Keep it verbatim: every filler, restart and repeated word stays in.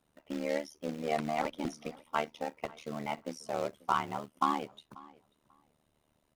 appears in the American Street Fighter cartoon episode Final Fight.